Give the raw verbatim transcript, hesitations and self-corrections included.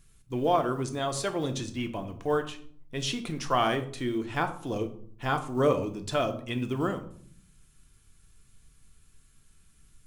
The water was now several inches deep on the porch, and she contrived to half float, half row the tub into the room.